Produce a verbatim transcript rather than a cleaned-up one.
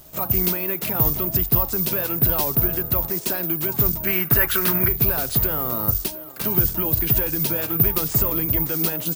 Fucking Main Account und sich trotzdem betteln traut. Will dir doch nicht sein, du wirst vom Beat-Tag schon umgeklatscht. Uh. Du wirst bloßgestellt im Battle wie beim Souling Game der Menschen.